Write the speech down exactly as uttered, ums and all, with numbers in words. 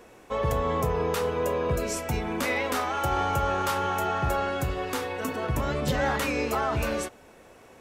Istimewa, tetap menjadi yang istimewa.